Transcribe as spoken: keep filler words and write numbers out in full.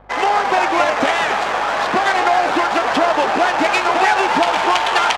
More big left hand. Spurring all sorts of trouble. Glenn taking a really close look.